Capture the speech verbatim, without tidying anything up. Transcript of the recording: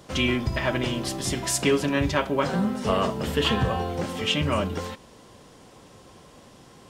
Do you have any specific skills in any type of weapons? Uh, a fishing rod. A fishing rod.